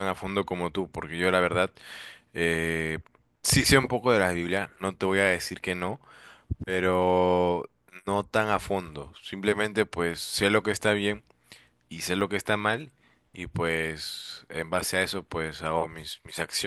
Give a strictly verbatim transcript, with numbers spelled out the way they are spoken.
a fondo como tú, porque yo la verdad eh, sí sé un poco de la Biblia, no te voy a decir que no, pero no tan a fondo. Simplemente pues sé lo que está bien y sé lo que está mal y pues en base a eso pues hago mis, mis acciones.